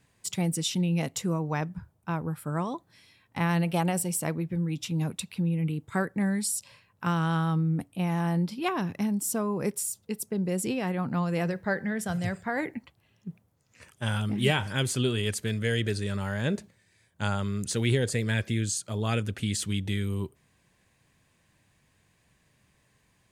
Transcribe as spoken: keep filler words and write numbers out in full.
transitioning it to a web uh, referral. And again, as I said, we've been reaching out to community partners. Um, and yeah, and so it's it's been busy. I don't know the other partners on their part. Um, yeah, absolutely. It's been very busy on our end. Um, so we here at Saint Matthews, a lot of the piece we do